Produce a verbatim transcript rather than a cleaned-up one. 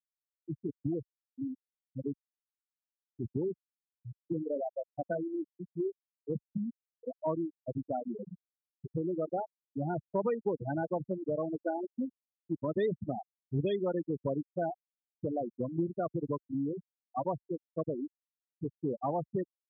Itu dia. Dari itu dia ada kata ini itu SP और अधिकारीहरू त्यसैले गर्दा यहाँ सबैको ध्यानाकर्षण गराउन चाहन्छु कि मधेसमा हुँदै गरेको परीक्षा त्यसलाई गम्भीरतापूर्वक लियोस्। आवश्यक सबै त्यसको आवश्यक